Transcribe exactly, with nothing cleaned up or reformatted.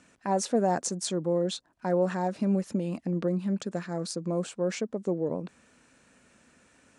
As for that, said Sir Bors, I will have him with me, and bring him to the house of most worship of the world.